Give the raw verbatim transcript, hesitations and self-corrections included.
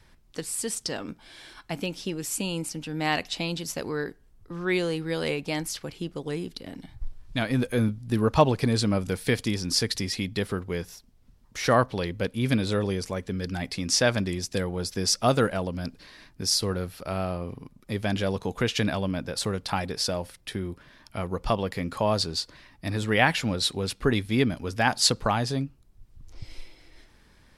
the system, I think he was seeing some dramatic changes that were really, really against what he believed in. Now, in the, in the Republicanism of the fifties and sixties, he differed with sharply, but even as early as like the mid nineteen seventies, there was this other element, this sort of uh, evangelical Christian element that sort of tied itself to uh, Republican causes. And his reaction was was pretty vehement. Was that surprising?